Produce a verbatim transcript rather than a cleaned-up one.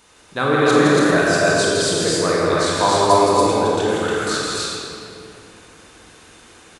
Now it is made to test that specific likeness follows the ultimate difference.